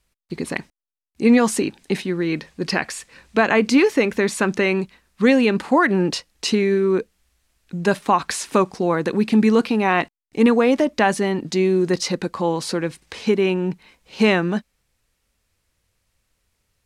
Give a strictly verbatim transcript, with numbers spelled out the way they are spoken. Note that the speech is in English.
you could say. And you'll see if you read the text. But I do think there's something really important to the fox folklore that we can be looking at in a way that doesn't do the typical sort of pitting him